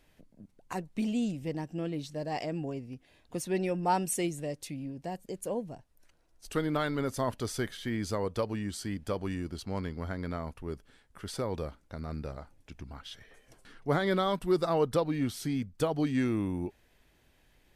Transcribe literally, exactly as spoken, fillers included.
I believe and acknowledge that I am worthy. Because when your mom says that to you, that it's over. It's twenty-nine minutes after six. She's our W C W this morning. We're hanging out with Criselda Kananda Dudumashe. We're hanging out with our W C W.